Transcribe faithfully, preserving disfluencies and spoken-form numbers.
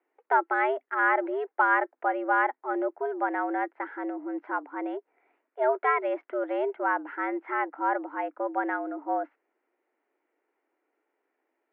तपाईँ RV park परिवार अनुकूल बनाउन चाहनुहुन्छ भने एउटा रेस्टुरेन्ट वा भान्सा घर भएको बनाउनुहोस्।